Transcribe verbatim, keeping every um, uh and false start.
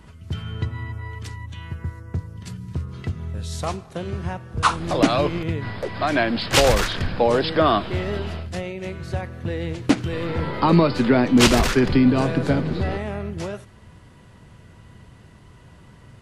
There's something happening. Hello, my name's Forrest, Forrest Gump. Ain't exactly clear. I must have drank me about fifteen Doctor Peppers.